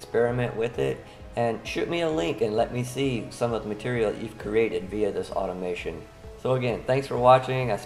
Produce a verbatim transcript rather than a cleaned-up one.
experiment with it, and shoot me a link and let me see some of the material that you've created via this automation. So again, thanks for watching. I